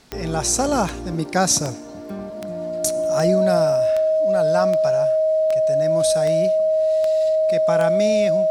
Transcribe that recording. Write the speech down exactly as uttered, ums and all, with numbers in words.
En la sala de mi casa hay una, una lámpara que tenemos ahí que para mí es un